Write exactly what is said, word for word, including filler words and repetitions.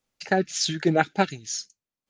Züge nach Paris.